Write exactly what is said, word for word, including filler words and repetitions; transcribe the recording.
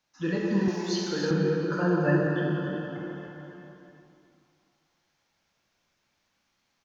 De l'ethnomusicologue Kran Van Tull.